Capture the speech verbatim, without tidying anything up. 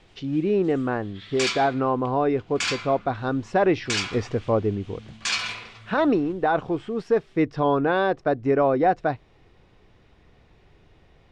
شیرین من که در نامه‌های خود خطاب به همسرشون استفاده می‌بردن. همین در خصوص فطانت و درایت و